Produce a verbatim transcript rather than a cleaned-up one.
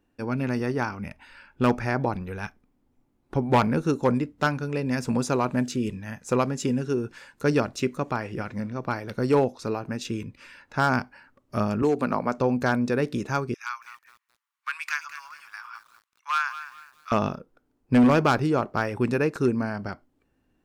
แต่ว่าในระยะยาวเนี่ยเราแพ้บ่อนอยู่แล้วพอบ่อนก็คือคนที่ตั้งเครื่องเล่นเนี้ยสมมุติสล็อตแมชชีนนะสล็อตแมชชีนก็คือก็หยอดชิปเข้าไปหยอดเงินเข้าไปแล้วก็โยกสล็อตแมชชีนถ้าเอ่อรูปมันออกมาตรงกันจะได้กี่เท่ากี่เท่าเนี่ยมันมีการคำนวณอยู่แล้วครับว่าเอ่อหนึ่งร้อยบาทที่หยอดไปคุณจะได้คืนมาแบบ